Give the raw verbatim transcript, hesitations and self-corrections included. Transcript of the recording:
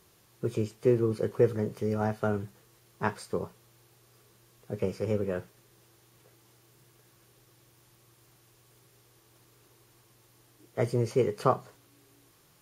which is Google's equivalent to the iPhone App Store. Okay, so here we go. As you can see at the top,